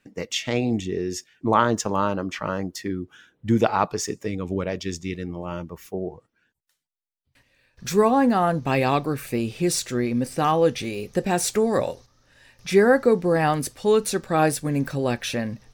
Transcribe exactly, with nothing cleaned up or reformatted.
that changes line to line. I'm trying to do the opposite thing of what I just did in the line before. Drawing on biography, history, mythology, the pastoral, Jericho Brown's Pulitzer Prize-winning collection,